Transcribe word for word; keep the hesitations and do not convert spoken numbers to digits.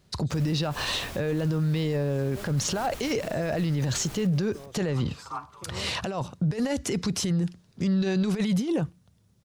qu'on peut déjà euh, la nommer euh, comme cela, et euh, à l'université de Tel Aviv. Alors, Bennett et Poutine, une nouvelle idylle ?